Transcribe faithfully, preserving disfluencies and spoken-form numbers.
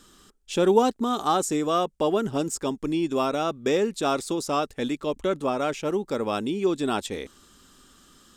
શરૂઆતમાં આ સેવા પવન હંસ કંપની દ્વારા બેલ ચારસો સાત હેલિકોપ્ટર દ્વારા શરૂ કરવાની યોજના છે.